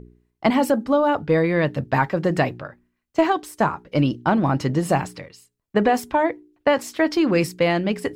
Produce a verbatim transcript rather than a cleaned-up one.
and has a blowout barrier at the back of the diaper to help stop any unwanted disasters. The best part? That stretchy waistband makes it